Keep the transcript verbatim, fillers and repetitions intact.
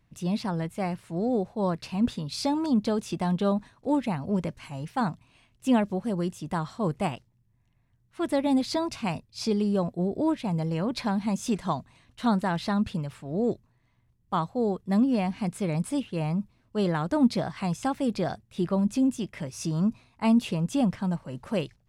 减少了在服务或产品生命周期当中污染物的排放，进而不会危及到后代。负责任的生产是利用无污染的流程和系统，创造商品的服务，保护能源和自然资源，为劳动者和消费者提供经济可行、安全、健康的回馈。